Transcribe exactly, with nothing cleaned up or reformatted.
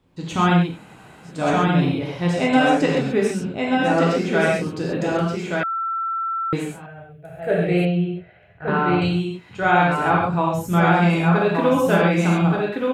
to try and enaesthetic person, enaesthetic traits, modality traits could be could be drugs, alcohol, smoking, but it could also be some, but it could